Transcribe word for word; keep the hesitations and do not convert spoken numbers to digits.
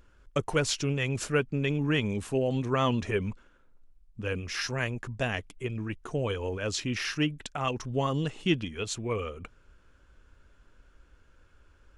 A questioning, threatening ring formed round him, then shrank back in recoil as he shrieked out one hideous word.